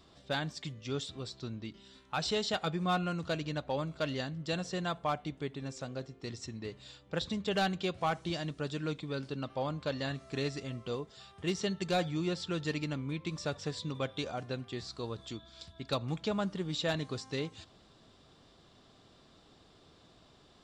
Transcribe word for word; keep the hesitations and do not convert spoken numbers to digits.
Fans కి జోష్ వస్తుంది. అశేష అభిమానులను కలిగిన పవన్ కళ్యాణ్ జనసేన పార్టీ పెట్టిన సంగతి తెలిసిందే. ప్రశ్నించడానికే పార్టీ అని ప్రజల్లోకి వెళ్తున్న పవన్ కళ్యాణ్ క్రేజ్ ఏంటో రీసెంట్ గా యూఎస్ లో జరిగిన మీటింగ్ సక్సెస్ ను బట్టి అర్థం చేసుకోవచ్చు. ఇక ముఖ్యమంత్రి విషయానికి వస్తే